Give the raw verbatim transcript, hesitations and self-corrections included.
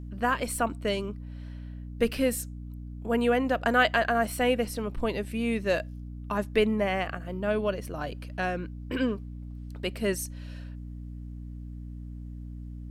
that is something, because when you end up, and I and I say this from a point of view that I've been there and I know what it's like, um, because